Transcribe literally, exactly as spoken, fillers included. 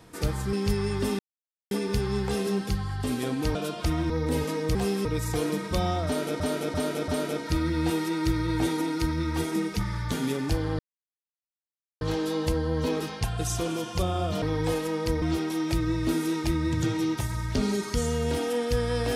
Así, mi amor para ti, solo para, para, para, para ti, mi amor es solo para ti.